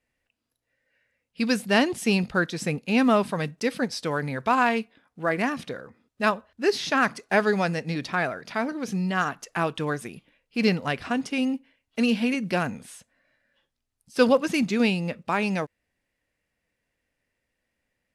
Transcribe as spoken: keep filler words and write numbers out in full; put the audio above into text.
He was then seen purchasing ammo from a different store nearby right after. Now, this shocked everyone that knew Tyler. Tyler was not outdoorsy. He didn't like hunting, and he hated guns. So what was he doing buying a